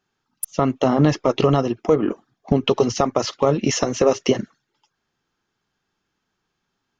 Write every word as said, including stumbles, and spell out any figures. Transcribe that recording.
Santa Ana es patrona del pueblo, junto con San Pascual y San Sebastián.